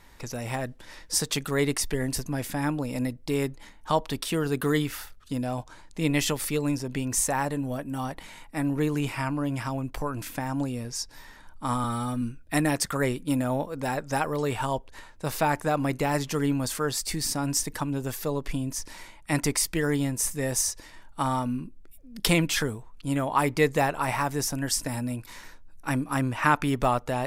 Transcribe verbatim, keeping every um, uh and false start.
because I had such a great experience with my family, and it did help to cure the grief, you know, the initial feelings of being sad and whatnot, and really hammering how important family is. Um, and that's great, you know, that, that really helped. The fact that my dad's dream was for his two sons to come to the Philippines and to experience this um, came true. You know, I did that. I have this understanding. I'm I'm happy about that.